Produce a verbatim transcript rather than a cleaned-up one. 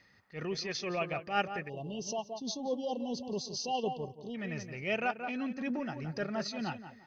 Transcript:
Que Rusia solo haga parte de la mesa si su gobierno es procesado por crímenes de guerra en un tribunal internacional.